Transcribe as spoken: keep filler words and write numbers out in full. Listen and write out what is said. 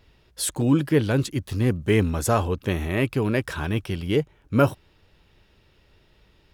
school کے lunch اتنے بے مزہ ہوتے ہیں کہ انہیں کھانے کے لیے میں